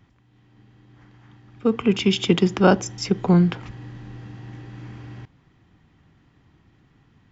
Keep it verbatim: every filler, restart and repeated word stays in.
выключись через двадцать секунд